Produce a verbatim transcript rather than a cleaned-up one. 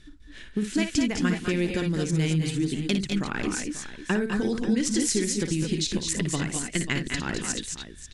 Reflecting that my fairy godmother's name was really Enterprise, I recalled Mister Cyrus W. Hitchcock's advice and advertised.